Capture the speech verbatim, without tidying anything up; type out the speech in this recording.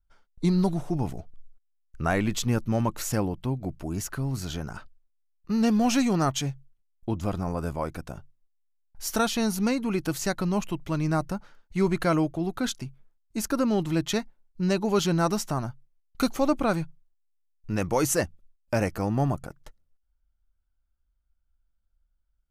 И много хубаво. Най-личният момък в селото го поискал за жена. Не може, юначе, отвърнала девойката. Страшен змей долита всяка нощ от планината и обикаля около къщи. Иска да ме отвлече, негова жена да стана. Какво да правя? Не бой се, рекал момъкът.